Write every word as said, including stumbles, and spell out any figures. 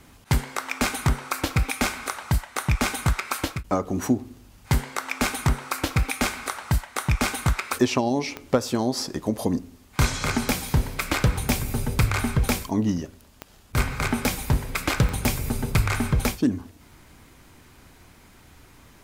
Ah, Kung Fu. Échange, patience et compromis. Anguille. Film.